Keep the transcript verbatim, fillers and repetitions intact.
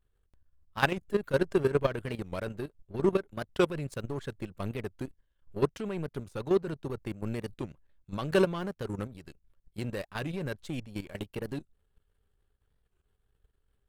அனைத்து கருத்து வேறுபாடுகளையும் மறந்து ஒருவர் மற்றவரின் சந்தோஷத்தில் பங்கெடுத்து ஒற்றுமை மற்றும் சகோதரத்துவத்தை முன்னிறுத்தும் மங்களமான தருணம் இது. இந்த அரிய நற்செய்தியை அளிக்கிறது